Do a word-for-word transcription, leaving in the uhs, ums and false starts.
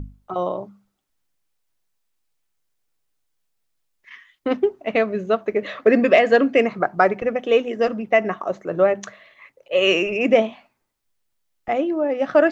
اه. ايوه بالظبط كده، وبعدين بيبقى هزارهم تنح بقى، بعد كده بتلاقي الهزار بيتنح اصلا اللي هو ايه ده. ايوه يا خراشي.